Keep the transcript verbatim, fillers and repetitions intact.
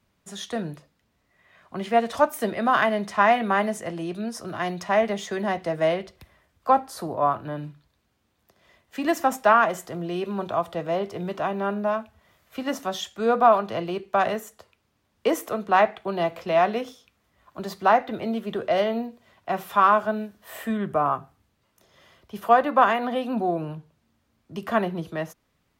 dass es stimmt. Und ich werde trotzdem immer einen Teil meines Erlebens und einen Teil der Schönheit der Welt Gott zuordnen. Vieles, was da ist im Leben und auf der Welt, im Miteinander, vieles, was spürbar und erlebbar ist, ist und bleibt unerklärlich und es bleibt im individuellen Erfahren fühlbar. Die Freude über einen Regenbogen, die kann ich nicht messen.